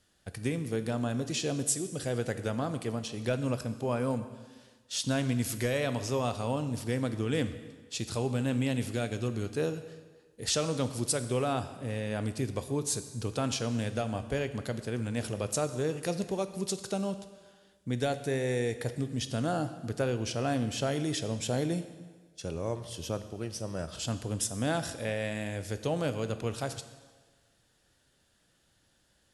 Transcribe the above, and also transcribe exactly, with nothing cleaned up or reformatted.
אקדים, וגם האמת היא שהמציאות מחייבת הקדמה, מכיוון שהגענו לכם פה היום שניים מנפגעי המחזור האחרון, נפגעים הגדולים, שהתחרו ביניהם מי הנפגע הגדול ביותר. השארנו גם קבוצה גדולה אה, אמיתית בחוץ, את דותן שהיום נהדר מהפרק, מכבי תל אביב נניח לבצד, ורכזנו פה רק קבוצות קטנות, מידת אה, קטנות משתנה, בית"ר ירושלים עם שיילי, שלום שיילי. שלום, שושן פורים שמח. שושן פורים שמח, אה, ותומר, אוהד הפועל חיפה.